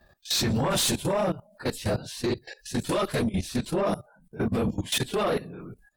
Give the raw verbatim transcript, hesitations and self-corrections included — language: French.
C'est moi, c'est toi, Katia, c'est, c'est toi, Camille, c'est toi, euh, Babou, c'est toi. Euh,